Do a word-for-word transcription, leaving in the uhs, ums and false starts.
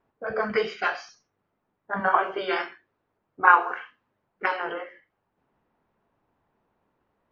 Y gymdeithas, yno oedd Ian, mawr, ganryw.